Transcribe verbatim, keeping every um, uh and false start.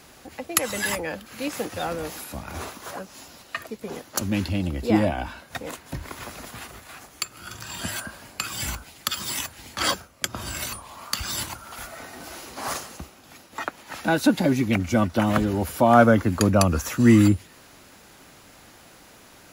I think I've been doing a decent job of, Five. of keeping it. Of maintaining it, yeah. yeah. yeah. Uh, sometimes you can jump down like a little five. I could go down to three.